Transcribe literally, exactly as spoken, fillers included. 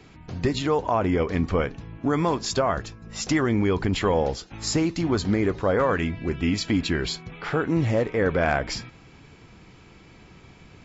digital audio input, remote start, steering wheel controls. Safety was made a priority with these features: curtain head airbags,